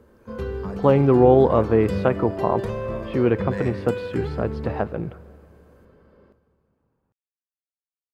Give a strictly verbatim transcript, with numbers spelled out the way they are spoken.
Playing the role of a psychopomp, she would accompany such suicides to heaven.